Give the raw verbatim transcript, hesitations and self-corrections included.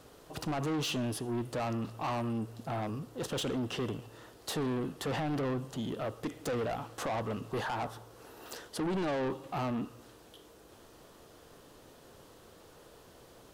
optimizations we've done on, um, especially in Kling, to, to handle the uh, big data problem we have. So we know um,